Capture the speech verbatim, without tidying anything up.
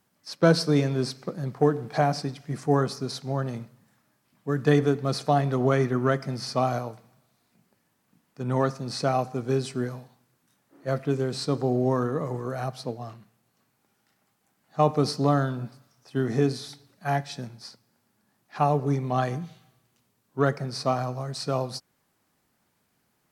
especially in this important passage before us this morning, where David must find a way to reconcile the north and south of Israel after their civil war over Absalom. Help us learn through his actions how we might reconcile ourselves.